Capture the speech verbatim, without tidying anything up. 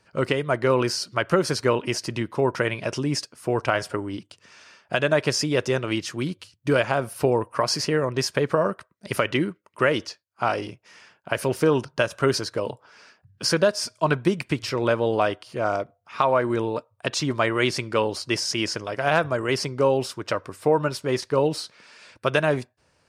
okay, my goal is, my process goal is to do core training at least four times per week. And then I can see at the end of each week, do I have four crosses here on this paper arc? If I do, great. I I fulfilled that process goal. So that's on a big picture level, like uh, how I will achieve my racing goals this season. Like I have my racing goals, which are performance-based goals, but then I've